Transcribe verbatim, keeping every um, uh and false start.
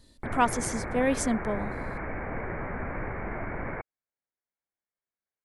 The process is very simple.